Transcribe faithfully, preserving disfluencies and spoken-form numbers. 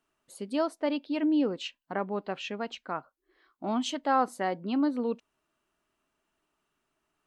сидел старик Ермилыч, работавший в очках. Он считался одним из лучших